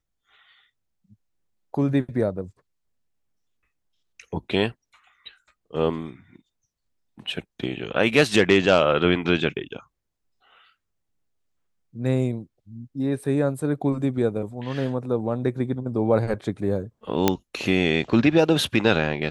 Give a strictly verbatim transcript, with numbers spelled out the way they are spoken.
Kuldeep Yadav. Okay, Jadeja, I guess Jadeja, Ravindra Jadeja. नहीं, ये सही आंसर है कुलदीप यादव। उन्होंने मतलब वनडे क्रिकेट में दो बार हैट्रिक लिया है। ओके, कुलदीप यादव स्पिनर है।